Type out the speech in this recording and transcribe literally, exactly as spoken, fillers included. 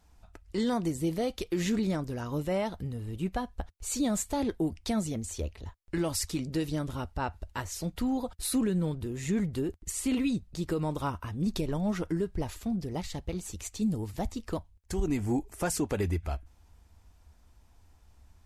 L'un des évêques, Julien de la Rovère, neveu du pape, s'y installe au quinzième siècle. Lorsqu'il deviendra pape à son tour, sous le nom de Jules deux, c'est lui qui commandera à Michel-Ange le plafond de la chapelle Sixtine au Vatican. Tournez-vous face au palais des papes.